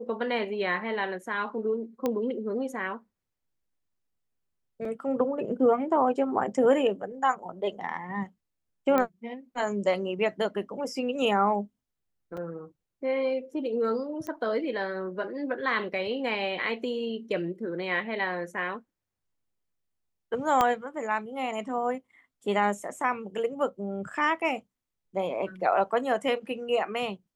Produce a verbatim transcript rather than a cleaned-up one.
Có vấn đề gì à? Hay là làm sao? Không đúng không đúng định hướng thì sao? Không đúng định hướng thôi, chứ mọi thứ thì vẫn đang ổn định à. Chứ là, là để nghỉ việc được thì cũng phải suy nghĩ nhiều. Ừ. Thế thì định hướng sắp tới thì là vẫn vẫn làm cái nghề i tê kiểm thử này à, hay là sao? Đúng rồi, vẫn phải làm cái nghề này thôi. Chỉ là sẽ sang một cái lĩnh vực khác ấy, để kiểu là có nhiều thêm kinh nghiệm ấy.